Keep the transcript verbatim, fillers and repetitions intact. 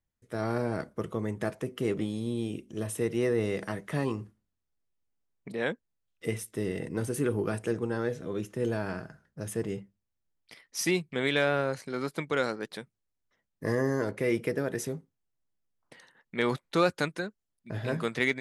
Estaba por comentarte que vi la serie de Arcane. ¿Ya? Este, no sé si lo jugaste alguna vez o viste la, la serie. Sí, me vi las, las dos temporadas, de hecho. Ah, ok, ¿y qué te pareció? Me gustó bastante. Ajá. Encontré que